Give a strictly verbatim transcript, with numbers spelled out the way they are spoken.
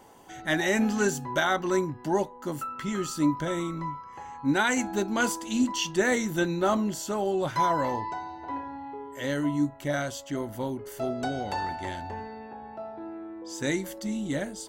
an endless babbling brook of piercing pain, night that must each day the numb soul harrow, ere you cast your vote for war again. Safety, yes,